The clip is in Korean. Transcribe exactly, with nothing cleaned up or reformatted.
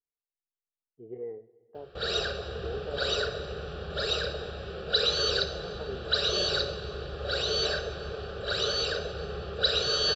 이게 딱 뭔가 생각하고 있는